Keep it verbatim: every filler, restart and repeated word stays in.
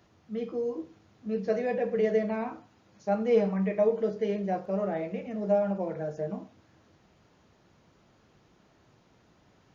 మీకు మీరు చదివేటప్పుడు ఏదైనా సందేహం అంటే డౌట్లు వస్తే ఏం చేస్తారో రాయండి. నేను ఉదాహరణకు ఒకటి రాశాను.